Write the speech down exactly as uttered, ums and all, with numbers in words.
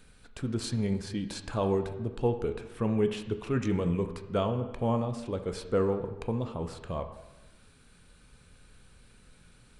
To the singing seats towered the pulpit, from which the clergyman looked down upon us like a sparrow upon the housetop.